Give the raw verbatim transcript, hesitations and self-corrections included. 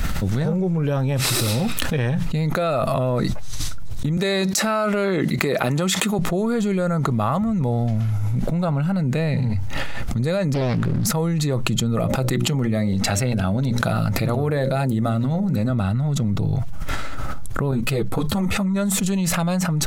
거고요. 공급 물량의 부족. 예. 그러니까 어, 임대차를 이렇게 안정시키고 보호해 주려는 그 마음은 뭐 공감을 하는데 음. 문제가 이제 그 서울 지역 기준으로 아파트 입주 물량이 자세히 나오니까 대략 올해가 한 이만 호, 내년 만 호 정도로 이렇게 보통 평년 수준이 사만 삼천